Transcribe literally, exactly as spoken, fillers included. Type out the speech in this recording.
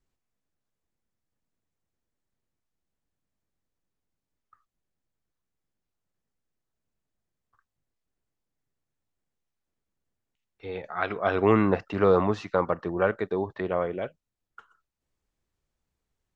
Eh, ¿al- ¿algún estilo de música en particular que te guste ir a bailar?